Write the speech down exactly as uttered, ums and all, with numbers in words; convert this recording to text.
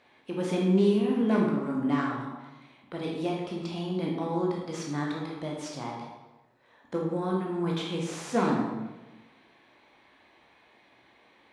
It was a near lumber room now, but it yet contained an old dismantled bedstead, the one on which his son